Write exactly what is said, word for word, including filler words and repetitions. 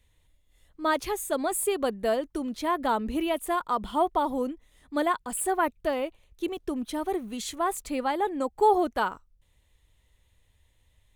माझ्या समस्येबद्दल तुमच्या गांभीर्याचा अभाव पाहून मला असं वाटतंय की मी तुमच्यावर विश्वास ठेवायला नको होता.